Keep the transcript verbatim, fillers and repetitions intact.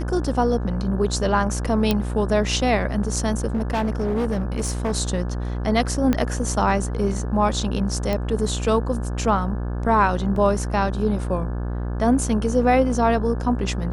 mechanical development in which the lungs come in for their share and the sense of mechanical rhythm is fostered. An excellent exercise is marching in step to the stroke of the drum, proud in Boy Scout uniform. Dancing is a very desirable accomplishment.